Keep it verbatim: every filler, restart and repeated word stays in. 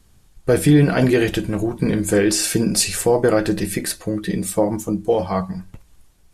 Bei vielen eingerichteten Routen im Fels finden sich vorbereitete Fixpunkte in Form von Bohrhaken.